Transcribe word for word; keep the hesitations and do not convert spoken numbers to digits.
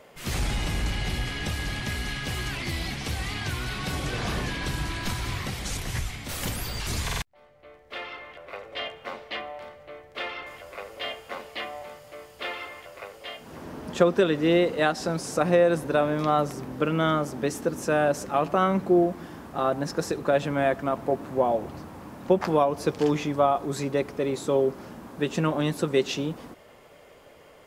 Čau ty lidi, já jsem Sahir, zdravím vás z Brna, z Bystrce, z Altánku a dneska si ukážeme jak na pop vault. Pop vault se používá u zídek, které jsou většinou o něco větší.